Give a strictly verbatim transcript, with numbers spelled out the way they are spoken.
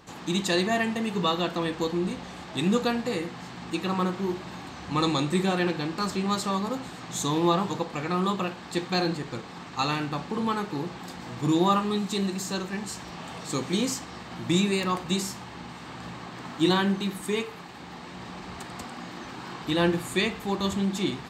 ఇది చదివారంటే మీకు బాగా అర్థమైపోతుంది. ఎందుకంటే ఇక్కడ మనకు మన మంత్రి గారైన గంటా శ్రీనివాసరావు గారు సోమవారం ఒక ప్రకటనలో ప్ర చెప్పారని చెప్పారు. అలాంటప్పుడు మనకు గురువారం నుంచి ఎందుకు ఇస్తారు friends? So please beware of this. ఇలాంటి ఫేక్ ఇలాంటి ఫేక్ ఫొటోస్ నుంచి